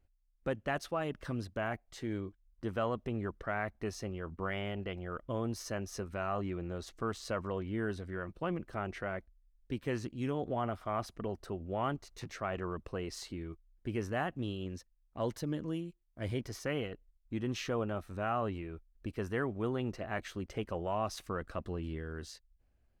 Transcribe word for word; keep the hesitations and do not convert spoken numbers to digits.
But that's why it comes back to developing your practice and your brand and your own sense of value in those first several years of your employment contract, because you don't want a hospital to want to try to replace you, because that means ultimately, I hate to say it, you didn't show enough value, because they're willing to actually take a loss for a couple of years